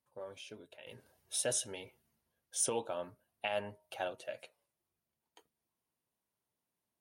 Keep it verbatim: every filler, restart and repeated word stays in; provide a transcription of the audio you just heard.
growing sugarcane, sesame, sorghum, and cattle tech.